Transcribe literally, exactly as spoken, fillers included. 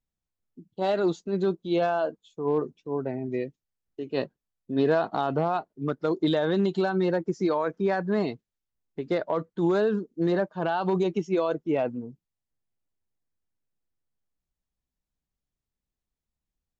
खैर उसने जो किया, छोड़ छोड़ रहे दे। ठीक है। मेरा आधा, मतलब इलेवन निकला मेरा किसी और की याद में। ठीक है, और ट्वेल्व मेरा खराब हो गया किसी और की याद में।